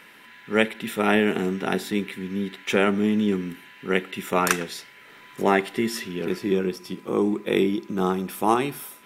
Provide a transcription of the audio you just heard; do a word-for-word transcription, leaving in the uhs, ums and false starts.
rectifier, and I think we need germanium rectifiers like this here. This here is the O A ninety-five.